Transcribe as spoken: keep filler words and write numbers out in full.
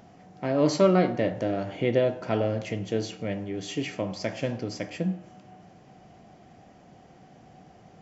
I also like that the header color changes when you switch from section to section.